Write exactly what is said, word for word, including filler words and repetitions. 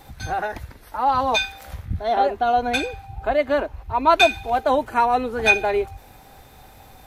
આવો આવો હંતાળો નહીં ખરેખર આમાં તો તો હું ખાવાનું છે જનતાળી